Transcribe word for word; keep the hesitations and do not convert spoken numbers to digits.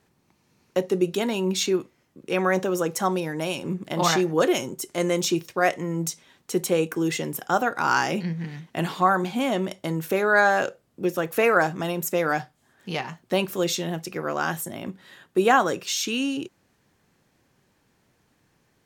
at the beginning, she Amarantha was like, tell me your name. And or, she wouldn't. And then she threatened to take Lucian's other eye mm-hmm. and harm him. And Feyre was like, Feyre, my name's Feyre. Yeah. Thankfully, she didn't have to give her last name. But yeah, like she...